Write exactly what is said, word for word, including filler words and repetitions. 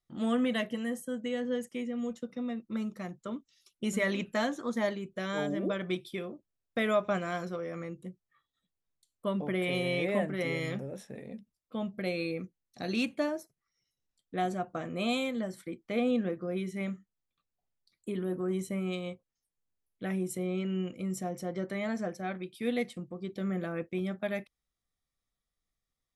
Amor, mira que en estos días, ¿sabes que hice mucho que me, me encantó? Hice Ujú. alitas, o sea, alitas en Oh, barbecue, pero apanadas, obviamente. ok, Compré, compré, entiendo, sí. compré alitas, las apané, las frité y luego hice, y luego hice, las hice en, en salsa. Ya tenía la salsa barbecue y le eché un poquito de melado de piña para que